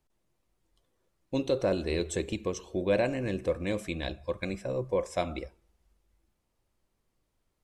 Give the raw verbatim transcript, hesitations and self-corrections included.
Un total de ocho equipos jugarán en el torneo final, organizado por Zambia.